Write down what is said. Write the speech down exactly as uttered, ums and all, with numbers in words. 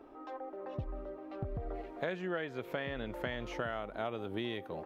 As you raise the fan and fan shroud out of the vehicle,